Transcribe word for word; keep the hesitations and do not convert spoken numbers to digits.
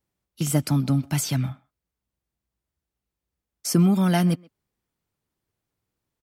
Ils attendent donc patiemment. Ce mourant-là n'est